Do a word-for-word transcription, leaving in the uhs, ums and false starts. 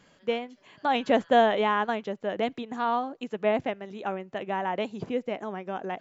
then not interested ya not interested then bin hao is a very family oriented guy lah then he feels that oh-my-god like